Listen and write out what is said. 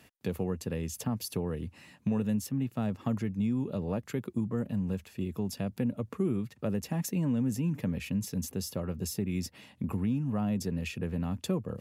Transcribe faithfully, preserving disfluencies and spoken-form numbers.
Before today's top story, more than seventy-five hundred new electric Uber and Lyft vehicles have been approved by the Taxi and Limousine Commission since the start of the city's Green Rides initiative in October.